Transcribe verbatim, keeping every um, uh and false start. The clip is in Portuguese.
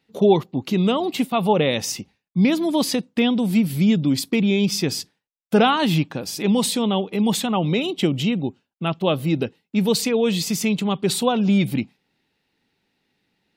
corpo que não te favorece, mesmo você tendo vivido experiências trágicas, emocional, emocionalmente, eu digo, na tua vida, e você hoje se sente uma pessoa livre,